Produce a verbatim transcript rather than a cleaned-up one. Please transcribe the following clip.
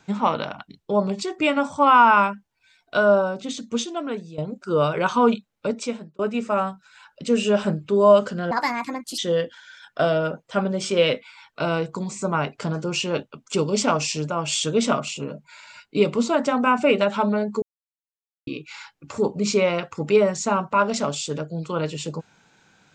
挺好的。我们这边的话，呃，就是不是那么的严格，然后而且很多地方就是很多可能老板啊，他们其实，呃，他们那些呃公司嘛，可能都是九个小时到十个小时，也不算加班费，但他们公普那些普遍上八个小时的工作的，就是工。